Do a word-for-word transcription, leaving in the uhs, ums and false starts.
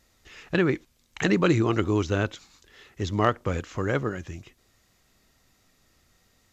Anyway, anybody who undergoes that is marked by it forever, I think.